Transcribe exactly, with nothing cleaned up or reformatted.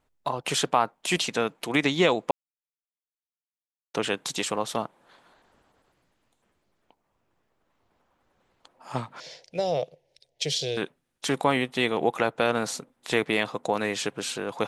哦，就是把具体的独立的业务都是自己说了算。啊，那就是就是关于这个 work-life balance 这边和国内是不是会